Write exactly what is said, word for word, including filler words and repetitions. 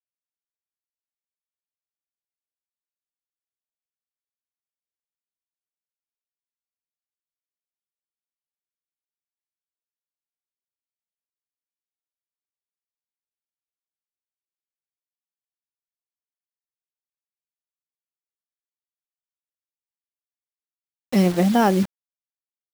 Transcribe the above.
É verdade.